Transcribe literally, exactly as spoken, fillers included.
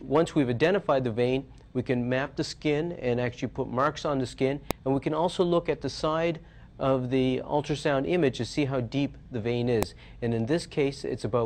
Once we've identified the vein, we can map the skin and actually put marks on the skin, and we can also look at the side of the ultrasound image to see how deep the vein is. And in this case, it's about